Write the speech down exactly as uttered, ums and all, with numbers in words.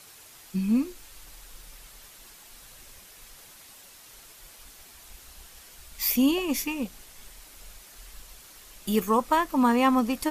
Mhm. Sí, sí. Y ropa, como habíamos dicho,